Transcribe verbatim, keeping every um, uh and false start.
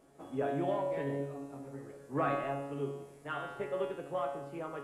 Yeah, you alternate. Right, absolutely. Now let's take a look at the clock and see how much